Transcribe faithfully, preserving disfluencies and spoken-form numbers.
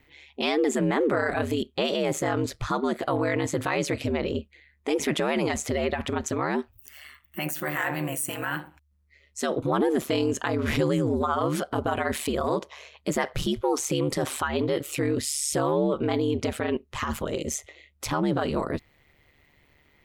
and is a member of the A A S M's Public Awareness Advisory Committee. Thanks for joining us today, Doctor Matsumura. Thanks for having me, Seema. So one of the things I really love about our field is that people seem to find it through so many different pathways. Tell me about yours.